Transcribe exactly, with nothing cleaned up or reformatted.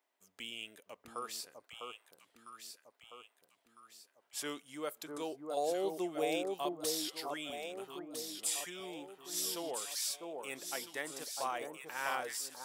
being a person. A person. A person. A person. So you have to so go all the way all upstream way to source and identify as